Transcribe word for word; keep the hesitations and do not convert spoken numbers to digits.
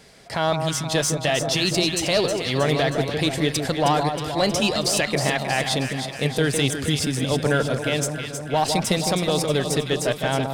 com, he suggested that J J Taylor, a running back with the Patriots, could log plenty of second-half action in Thursday's preseason opener against Washington. Some of those other tidbits I found